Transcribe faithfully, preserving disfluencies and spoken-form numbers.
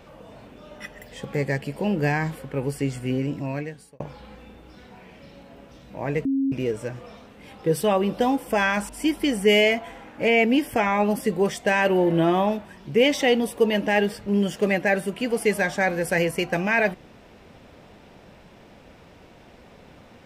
Deixa eu pegar aqui com garfo pra vocês verem, olha só. Olha que beleza. Pessoal, então faça. Se fizer, é, me falam se gostaram ou não. Deixa aí nos comentários, nos comentários o que vocês acharam dessa receita maravilhosa.